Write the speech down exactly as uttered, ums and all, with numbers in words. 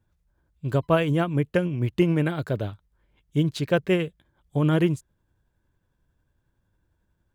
ᱜᱟᱯᱟ ᱤᱧᱟᱜ ᱢᱤᱫᱴᱟᱝ ᱢᱤᱴᱤᱝ ᱢᱮᱱᱟᱜ ᱟᱠᱟᱫᱟ, ᱤᱧ ᱪᱤᱠᱟᱹᱛᱮ ᱚᱱᱟᱨᱮᱧ